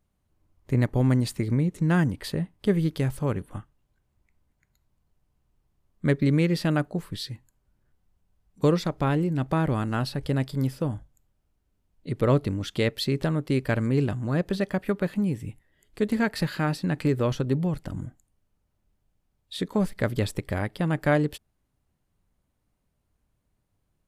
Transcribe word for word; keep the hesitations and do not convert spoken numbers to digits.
Την επόμενη στιγμή την άνοιξε και βγήκε αθόρυβα. Με πλημμύρισε ανακούφιση. Μπορούσα πάλι να πάρω ανάσα και να κινηθώ. Η πρώτη μου σκέψη ήταν ότι η Καρμίλα μου έπαιζε κάποιο παιχνίδι και ότι είχα ξεχάσει να κλειδώσω την πόρτα μου. Σηκώθηκα βιαστικά και ανακάλυψα